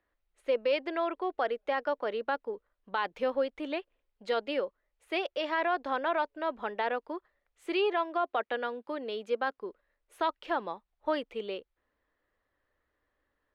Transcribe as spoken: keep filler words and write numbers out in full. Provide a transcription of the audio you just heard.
ସେ ବେଦ୍‌ନୋର୍‌କୁ ପରିତ୍ୟାଗ କରିବାକୁ ବାଧ୍ୟ ହୋଇଥିଲେ, ଯଦିଓ ସେ ଏହାର ଧନରତ୍ନ ଭଣ୍ଡାରକୁ ଶ୍ରୀରଙ୍ଗପଟନଂକୁ ନେଇଯିବାକୁ ସକ୍ଷମ ହୋଇଥିଲେ ।